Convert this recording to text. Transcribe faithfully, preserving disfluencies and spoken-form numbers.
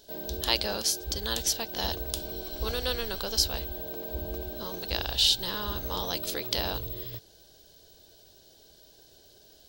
Hi, ghost. Did not expect that. Oh, no, no, no, no. Go this way. Oh my gosh. Now I'm all, like, freaked out.